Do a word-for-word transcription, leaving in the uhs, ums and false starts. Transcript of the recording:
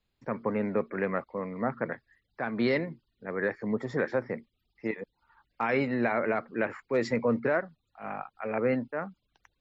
están poniendo problemas con máscaras. También, la verdad es que muchos se las hacen. Es decir, ahí la, la, las puedes encontrar a, a la venta